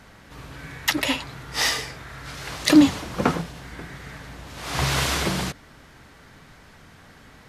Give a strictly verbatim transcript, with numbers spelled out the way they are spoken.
Okay. Come here.